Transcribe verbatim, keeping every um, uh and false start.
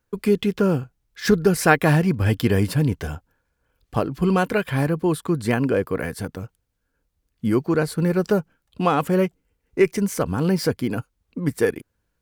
त्यो केटी त शुद्ध शाकाहारी भएकी रहिछ नि त। फलफूल मात्र खाएर पो उसको ज्यान गएको रहेछ त। यो कुरा सुनेर त म आफैलाई एकछिन सम्हाल्नै सकिनँ, बिचरी।